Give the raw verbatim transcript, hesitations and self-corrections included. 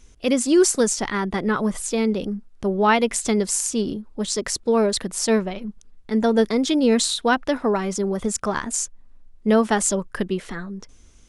It is useless to add that notwithstanding the wide extent of sea which the explorers could survey, and though the engineer swept the horizon with his glass, no vessel could be found.